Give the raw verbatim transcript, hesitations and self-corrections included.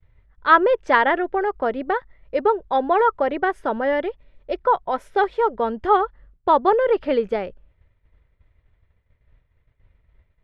ଆମେ ଚାରା ରୋପଣ କରିବା ଏବଂ ଅମଳ କରିବା ସମୟରେ ଏକ ଅସହ୍ୟ ଗନ୍ଧ ପବନରେ ଖେଳିଯାଏ।